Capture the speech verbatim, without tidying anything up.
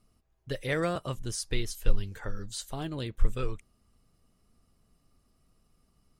The era of the space-filling curves finally provoked